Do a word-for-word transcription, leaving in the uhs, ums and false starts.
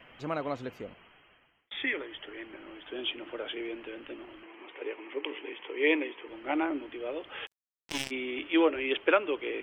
semana con la selección. Sí, yo lo he visto bien, lo he visto bien. Si no fuera así, evidentemente no, no estaría con nosotros. Lo he visto bien, lo he visto con ganas, motivado. Y, y bueno, y esperando que,